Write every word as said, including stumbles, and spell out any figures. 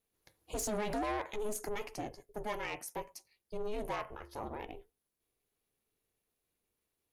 He's a regular and he's connected, but then I expect you knew that much already.